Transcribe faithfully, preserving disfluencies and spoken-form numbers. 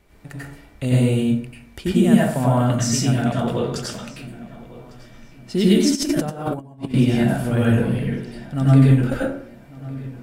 a P D F file and see how it looks like. So you can see the P D F right over here, and I'm going to put